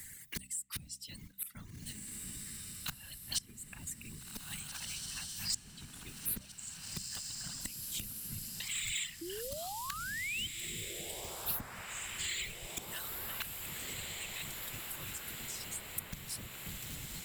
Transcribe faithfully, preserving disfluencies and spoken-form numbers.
Next question from uh, Ashley is asking, I, I have asked you few points upcoming June. Now, I think I have few points, but it's just